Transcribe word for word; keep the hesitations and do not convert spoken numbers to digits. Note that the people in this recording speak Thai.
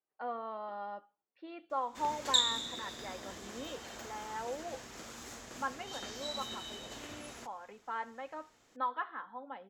เอ่อ พี่จองห้องมาขนาดใหญ่กว่านี้ แล้วมันไม่เหมือนในรูปอะค่ะ คือพี่ขอ refund ไม่ก็น้องก็หาห้องใหม่จ